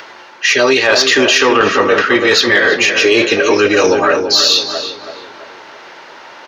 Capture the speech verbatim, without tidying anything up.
Shelley has two children from a previous marriage, Jake and Olivia Lawrence.